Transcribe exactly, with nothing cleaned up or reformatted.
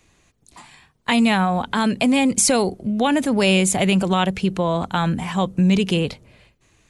I know. Um, and then so one of the ways I think a lot of people um, help mitigate